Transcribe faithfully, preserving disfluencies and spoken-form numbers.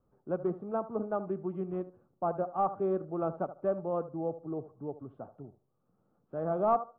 lebih sembilan puluh enam ribu unit pada akhir bulan September dua ribu dua puluh satu. Saya harap